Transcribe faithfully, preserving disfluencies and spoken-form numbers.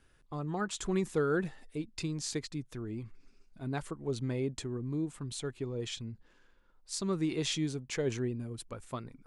On March twenty-third, eighteen sixty-three, an effort was made to remove from circulation some of the issues of Treasury notes by funding them.